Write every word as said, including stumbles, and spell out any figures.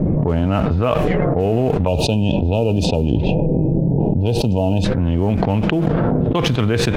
poena za ovo bacanje za Radisavljevića. dvesta dvanaest na njegovom kontu, sto četrdeset